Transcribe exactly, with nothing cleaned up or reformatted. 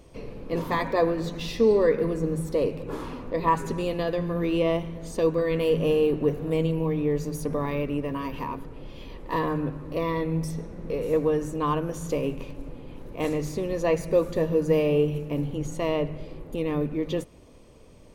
In fact, I was sure it was a mistake. There has to be another Maria sober in A A with many more years of sobriety than I have. Um, and it was not a mistake. And as soon as I spoke to Jose and he said, you know, you're just